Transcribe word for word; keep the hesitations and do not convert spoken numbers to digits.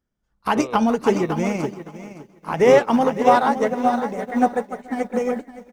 అది అమలు చేయడమే. అదే అమలు ద్వారా జగన్మోహన్ రెడ్డి ఎక్కడ ప్రతిపక్ష నాయకుడు అయ్యాడు?